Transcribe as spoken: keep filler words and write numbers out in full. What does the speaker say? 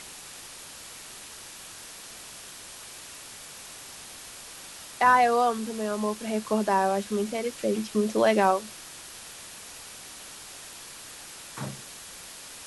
Ah, eu amo também o Amor pra Recordar. Eu acho muito interessante, muito legal.